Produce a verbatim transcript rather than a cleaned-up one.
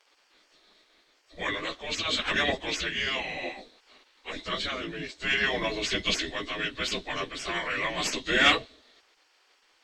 Bueno, las cosas, habíamos conseguido a instancia del ministerio unos doscientos cincuenta mil pesos para empezar a arreglar la azotea.